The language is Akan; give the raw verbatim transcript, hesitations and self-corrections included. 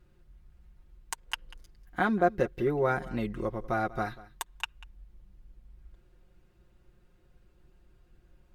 Amba pɛpewa na adua papaapa.